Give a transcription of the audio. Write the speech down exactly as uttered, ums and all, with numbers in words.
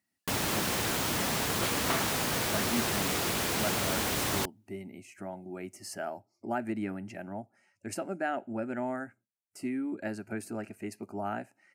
I do think webinar has still been a strong way to sell. Live video in general. There's something about webinar too, as opposed to like a Facebook Live,